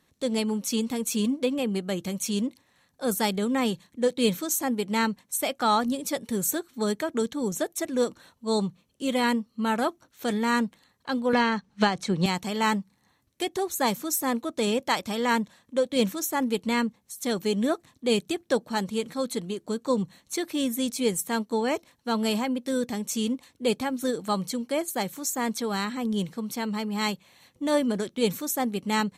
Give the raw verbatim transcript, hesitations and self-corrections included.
từ ngày chín tháng chín đến ngày mười bảy tháng chín. Ở giải đấu này, đội tuyển Futsal Việt Nam sẽ có những trận thử sức với các đối thủ rất chất lượng gồm Iran, Maroc, Phần Lan, Angola và chủ nhà Thái Lan. Kết thúc giải Futsal quốc tế tại Thái Lan, đội tuyển Futsal Việt Nam trở về nước để tiếp tục hoàn thiện khâu chuẩn bị cuối cùng trước khi di chuyển sang Kuwait vào ngày hai mươi tư tháng chín để tham dự vòng chung kết giải Futsal châu Á hai không hai hai, nơi mà đội tuyển Futsal Việt Nam